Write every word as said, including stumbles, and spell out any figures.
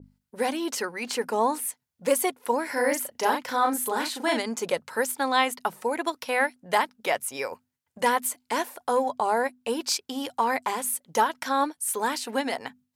Ready to reach your goals? Visit forhers.com slash women to get personalized, affordable care that gets you. That's F-O-R-H-E-R-S dot com slash women.